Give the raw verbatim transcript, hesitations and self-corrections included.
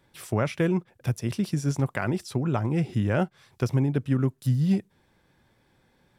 vorstellen. Tatsächlich ist es noch gar nicht so lange her, dass man in der Biologie